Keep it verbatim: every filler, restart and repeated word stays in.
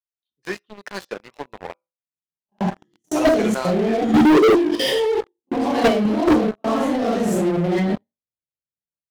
税金に関しては日本の方がそうですかね。日本のパーセントですよね。